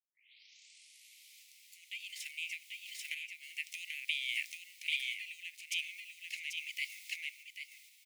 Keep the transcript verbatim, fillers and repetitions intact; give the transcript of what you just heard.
ได้ยินคำนี้ครับได้ยินคำนี้จากตั้งแต่ต้นปีต้นปีไม่รู้เลยจริงไม่รู้เลยทำไมจริงไม่แต่งทำไมไม่แต่ง